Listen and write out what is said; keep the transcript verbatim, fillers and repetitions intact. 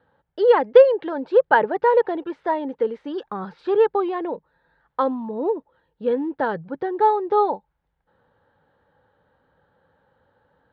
ఈ అద్దె ఇంట్లోంచి పర్వతాలు కనిపిస్తాయని తెలిసి ఆశ్చర్యపోయాను. అమ్మో, ఎంత అద్భుతంగా ఉందో!